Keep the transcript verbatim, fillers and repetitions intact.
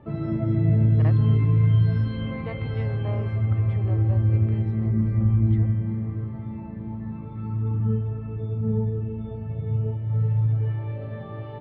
Claro, mira que yo una vez escuché una frase y pues me gustó mucho.